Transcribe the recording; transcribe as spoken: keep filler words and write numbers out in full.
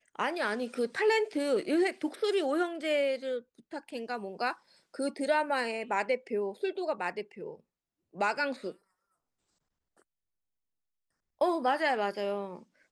아니, 아니 그 탤런트 요새 독수리 오형제를 부탁해인가 뭔가 그 드라마의 마 대표, 술도가 마 대표. 마강숙. 어 맞아요, 맞아요.